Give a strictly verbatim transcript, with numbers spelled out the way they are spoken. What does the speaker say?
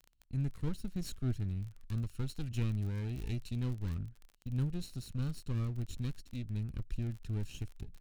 In the course of his scrutiny, on the first of January, eighteen oh one, he noticed a small star which next evening appeared to have shifted.